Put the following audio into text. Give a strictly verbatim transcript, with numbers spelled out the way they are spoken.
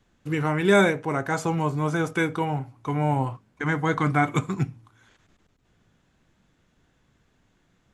Mi familia de por acá somos, no sé usted cómo, cómo, ¿qué me puede contar?